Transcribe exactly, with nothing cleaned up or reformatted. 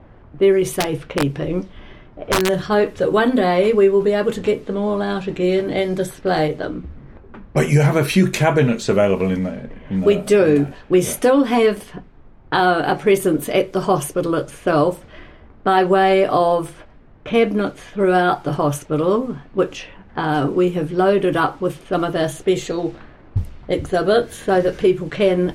very safekeeping, in the hope that one day we will be able to get them all out again and display them. But you have a few cabinets available in there. In the, we do. We yeah. still have uh, a presence at the hospital itself by way of cabinets throughout the hospital, which uh, we have loaded up with some of our special exhibits so that people can